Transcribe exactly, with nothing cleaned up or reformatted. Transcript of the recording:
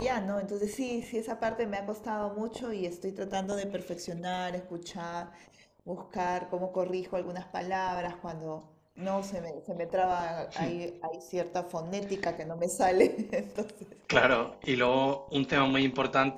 Ya, ¿no? Entonces sí, sí, esa parte me ha costado mucho y estoy tratando de perfeccionar, escuchar, buscar cómo corrijo algunas palabras cuando no se me, se me traba, hay, hay cierta fonética que no me sale. Entonces, Claro, y luego un tema muy importante